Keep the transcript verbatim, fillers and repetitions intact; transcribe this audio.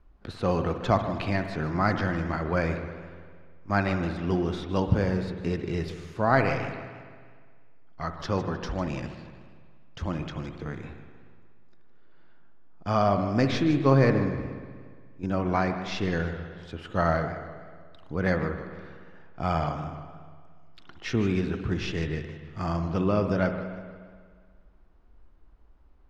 Episode of Talking Cancer, My Journey, My Way. My name is Luis Lopez. It is Friday, October twentieth, twenty twenty-three. Um, make sure you go ahead and, you know, like, share, subscribe, whatever. Um, truly is appreciated. Um, the love that I've